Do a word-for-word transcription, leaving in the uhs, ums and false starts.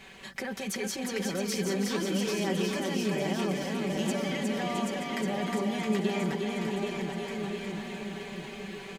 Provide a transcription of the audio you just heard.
그렇게 제 친구의 결혼식은 화기애애하게 끝났는데요. 이제는 그날 본의 아니게